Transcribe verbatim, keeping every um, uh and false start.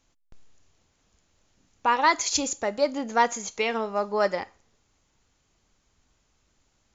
парад в честь победы двадцать первого года